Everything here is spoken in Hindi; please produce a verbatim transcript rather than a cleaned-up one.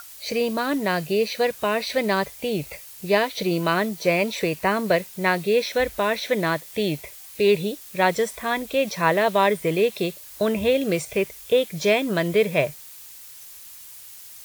श्रीमान नागेश्वर पार्श्वनाथ तीर्थ या श्रीमान जैन श्वेतांबर नागेश्वर पार्श्वनाथ तीर्थ, पेढ़ी, राजस्थान के झालावाड़ जिले के उन्हेल में स्थित एक जैन मंदिर है।